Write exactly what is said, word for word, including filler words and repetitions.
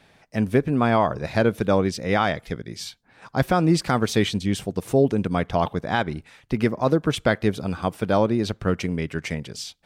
and Vipin Mayar, the head of Fidelity's A I activities. I found these conversations useful to fold into my talk with Abby to give other perspectives on how Fidelity is approaching major changes.